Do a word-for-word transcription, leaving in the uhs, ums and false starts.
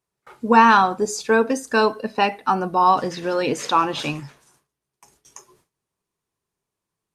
Wow, the stroboscope effect on the ball is really astonishing.